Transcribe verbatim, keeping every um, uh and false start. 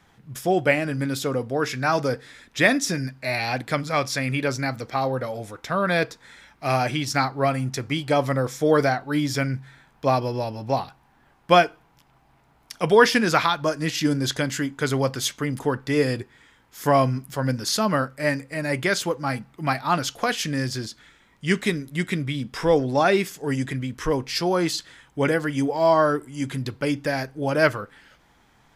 full ban in Minnesota abortion. Now the Jensen ad comes out saying he doesn't have the power to overturn it. Uh, he's not running to be governor for that reason, blah, blah, blah, blah, blah. But abortion is a hot button issue in this country because of what the Supreme Court did from from in the summer. And and I guess what my my honest question is, is you can you can be pro-life or you can be pro-choice, whatever you are, you can debate that, whatever.